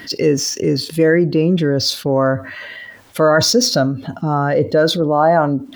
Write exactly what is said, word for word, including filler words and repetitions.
is is very dangerous for for our system. Uh, it does rely on